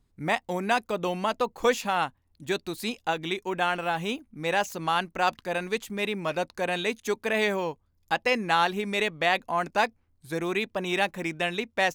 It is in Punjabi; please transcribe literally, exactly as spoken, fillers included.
ਮੈਂ ਉਨ੍ਹਾਂ ਕਦੋਂਮਾਂ ਤੋਂ ਖੁਸ਼ ਹਾਂ ਜੋ ਤੁਸੀਂ ਅਗਲੀ ਉਡਾਣ ਰਾਹੀਂ ਮੇਰਾ ਸਮਾਨ ਪ੍ਰਾਪਤ ਕਰਨ ਵਿੱਚ ਮੇਰੀ ਮਦਦ ਕਰਨ ਲਈ ਚੁੱਕ ਰਹੇ ਹੋ ਅਤੇ ਨਾਲ ਹੀ ਮੇਰੇ ਬੈਗ ਆਉਣ ਤੱਕ ਜ਼ਰੂਰੀ ਪਨੀਰਾਂ ਖ਼ਰੀਦਣ ਲਈ ਪੈਸੇ